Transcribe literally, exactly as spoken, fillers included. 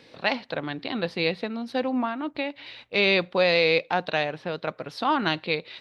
terrestre, ¿me entiendes? Sigue siendo un ser humano que eh, puede atraerse a otra persona, que